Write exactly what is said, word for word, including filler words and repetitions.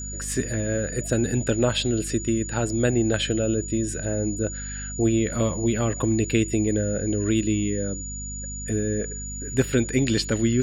It's an international city. It has many nationalities, and we are, we are communicating in a in a really uh, uh, different English that we use.